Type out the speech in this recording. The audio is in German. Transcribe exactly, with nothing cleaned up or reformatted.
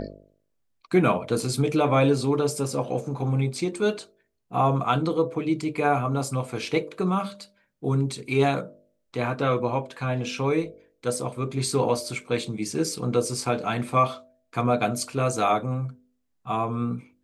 Genau, das ist mittlerweile so, dass das auch offen kommuniziert wird. Ähm, andere Politiker haben das noch versteckt gemacht und er, der hat da überhaupt keine Scheu, das auch wirklich so auszusprechen, wie es ist. Und das ist halt einfach, kann man ganz klar sagen, ähm,